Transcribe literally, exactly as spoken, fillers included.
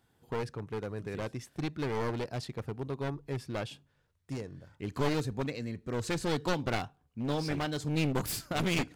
Jueves completamente gratis, doble u doble u doble u punto ashicafe punto com slash tienda. El código se pone en el proceso de compra. No sí. me mandas un inbox a mí.